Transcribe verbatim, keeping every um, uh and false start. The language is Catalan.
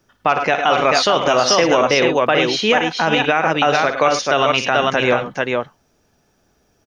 perquè el ressò de la seua veu pareixia avivar els records de la nit anterior.